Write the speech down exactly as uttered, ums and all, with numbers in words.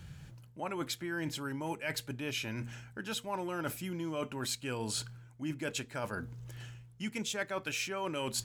Want to experience a remote expedition or just want to learn a few new outdoor skills? We've got you covered. You can check out the show notes